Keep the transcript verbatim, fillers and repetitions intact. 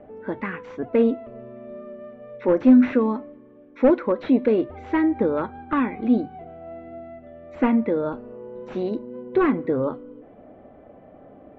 和大慈悲。佛经说，佛陀具备三德二力。三德即断德。